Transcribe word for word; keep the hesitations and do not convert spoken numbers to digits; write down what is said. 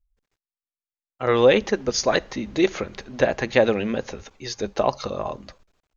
A related but slightly different data gathering method is the talk aloud.